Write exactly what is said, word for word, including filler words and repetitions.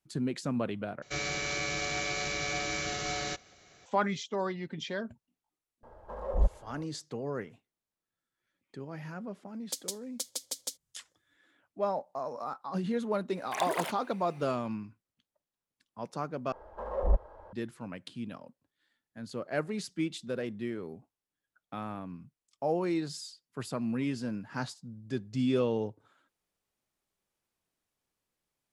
to make somebody better. Funny story you can share? Funny story. Do I have a funny story? Well, I'll, I'll, here's one thing. I'll, I'll talk about the. Um, I'll talk about what I did for my keynote, and so every speech that I do, um, always for some reason has to deal